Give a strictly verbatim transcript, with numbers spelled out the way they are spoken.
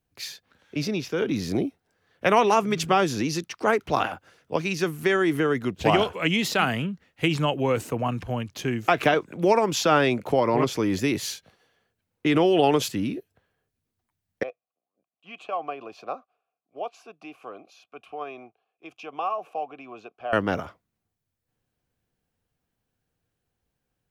He's in his thirties, isn't he? And I love Mitch Moses. He's a great player. Like, he's a very, very good player. So you're, are you saying he's not worth the one point two? Okay, what I'm saying, quite honestly, what? is this. In all honesty, you tell me, listener, what's the difference between if Jamal Fogarty was at Parramatta